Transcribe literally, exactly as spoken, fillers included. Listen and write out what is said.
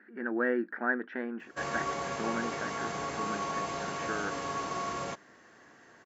in a way, climate change affects so many sectors, so many things, I'm sure